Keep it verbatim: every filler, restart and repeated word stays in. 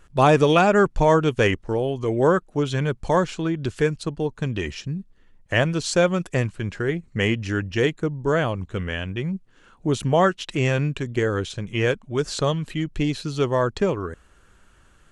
By the latter part of April the work was in a partially defensible condition, and the seventh Infantry, Major Jacob Brown commanding, was marched in to garrison it with some few pieces of artillery.